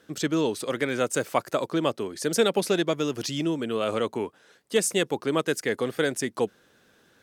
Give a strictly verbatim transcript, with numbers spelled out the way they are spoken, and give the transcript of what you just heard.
Přibylou z organizace Fakta o klimatu jsem se naposledy bavil v říjnu minulého roku, těsně po klimatické konferenci C O P